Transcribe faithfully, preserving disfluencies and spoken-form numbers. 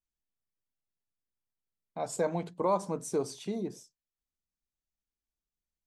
Ah, você é muito próxima de seus tios?